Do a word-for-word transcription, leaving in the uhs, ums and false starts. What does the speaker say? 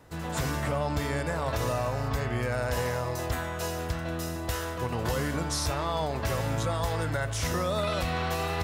Some call me an outlaw, maybe I am. When the Waylon song comes on in that truck,